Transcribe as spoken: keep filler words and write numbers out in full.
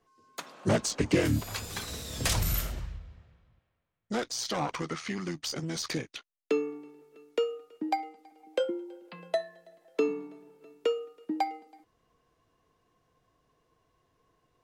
Let's begin. Let's start with a few loops in this kit.